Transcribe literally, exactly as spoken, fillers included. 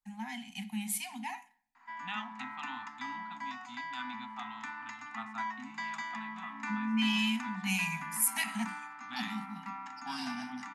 Lá, ele, ele conhecia o lugar? Não, ele falou, eu nunca vim aqui, minha amiga falou pra gente passar aqui e eu falei, vamos, mas... Meu Deus! Bem, foi muito